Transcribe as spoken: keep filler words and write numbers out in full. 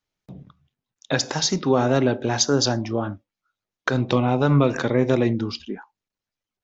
Està situada a la plaça de Sant Joan, cantonada amb el carrer de la Indústria.